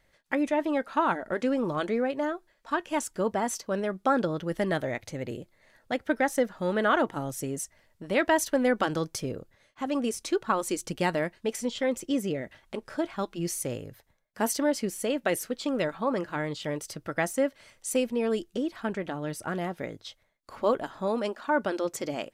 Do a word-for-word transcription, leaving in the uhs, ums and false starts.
Are you driving your car or doing laundry right now? Podcasts go best when they're bundled with another activity. Like Progressive home and auto policies, they're best when they're bundled too. Having these two policies together makes insurance easier and could help you save. Customers who save by switching their home and car insurance to Progressive save nearly eight hundred dollars on average. Quote a home and car bundle today